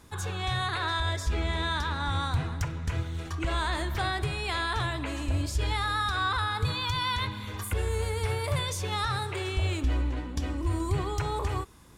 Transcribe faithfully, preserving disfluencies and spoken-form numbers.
家乡，远方的儿女想念思乡的母。